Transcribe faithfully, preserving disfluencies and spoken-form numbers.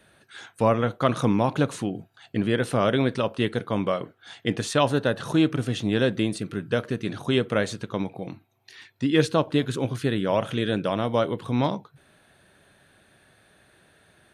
waar hulle kan gemaklik voel en weer 'n verhouding met hulle apteker kan bou, en terselfdertyd goeie professionele diens en produkte teen goeie pryse te kan bekom. Die eerste apteek is ongeveer 'n jaar gelede in Danabaai oopgemaak.